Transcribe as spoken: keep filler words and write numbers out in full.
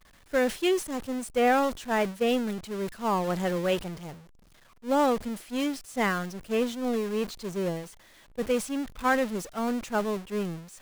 For a few seconds, Darryl tried vainly to recall what had awakened him. Low, confused sounds occasionally reached his ears, but they seemed part of his own troubled dreams.